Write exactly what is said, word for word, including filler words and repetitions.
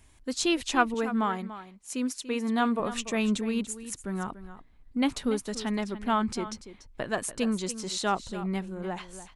The chief trouble with mine seems to be the number of strange weeds that spring up, nettles that I never planted, but that sting just as sharply nevertheless.